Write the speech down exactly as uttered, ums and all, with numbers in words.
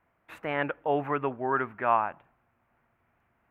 stand over the Word of God.